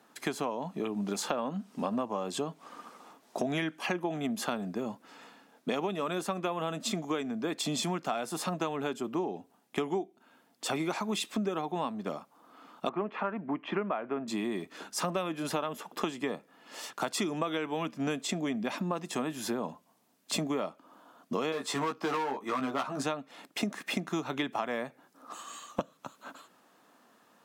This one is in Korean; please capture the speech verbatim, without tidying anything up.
계속해서 여러분들의 사연 만나봐야죠. 공일팔공님 사연인데요. 매번 연애 상담을 하는 친구가 있는데 진심을 다해서 상담을 해줘도 결국 자기가 하고 싶은 대로 하고 맙니다. 아, 그럼 차라리 묻지를 말던지 상담해준 사람 속 터지게 같이 음악 앨범을 듣는 친구인데 한마디 전해주세요. 친구야, 너의 제멋대로 연애가 항상 핑크핑크 하길 바래.